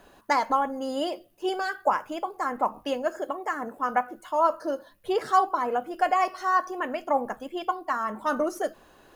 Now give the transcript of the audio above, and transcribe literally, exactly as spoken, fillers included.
แต่ตอนนี้ที่มากกว่าที่ต้องการกล่องเตียงก็คือต้องการความรับผิดชอบคือพี่เข้าไปแล้วพี่ก็ได้ภาพที่มันไม่ตรงกับที่พี่ต้องการความรู้สึก